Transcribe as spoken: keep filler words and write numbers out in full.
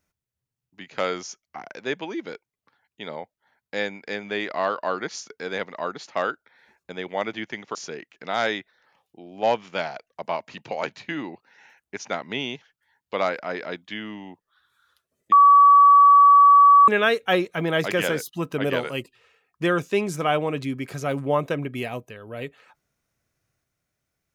because I, they believe it, you know, and and they are artists and they have an artist heart and they want to do things for sake. And I love that about people. I do. It's not me, but I I, I do. And I, I, I mean, I, I guess I split the middle. Like, there are things that I want to do because I want them to be out there, right?